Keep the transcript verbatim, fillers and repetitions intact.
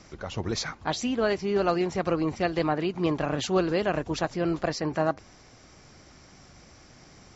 el caso Blesa. Así lo ha decidido la Audiencia Provincial de Madrid mientras resuelve la recusación presentada